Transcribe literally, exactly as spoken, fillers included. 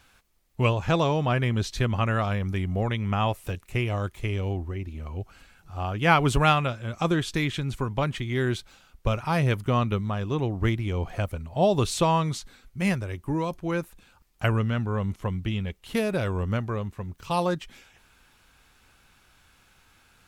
Well, hello, my name is Tim Hunter. I am the morning mouth at K R K O Radio. Uh, yeah, I was around uh, other stations for a bunch of years, but I have gone to my little radio heaven. All the songs, man, that I grew up with, I remember them from being a kid. I remember them from college.